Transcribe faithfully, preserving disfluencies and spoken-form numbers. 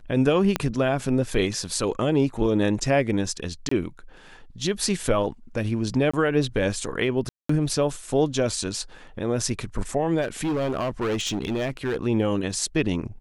And though he could laugh in the face of so unequal an antagonist as Duke, Gypsy felt that he was never at his best or able to do himself full justice unless he could perform that feline operation inaccurately known as spitting.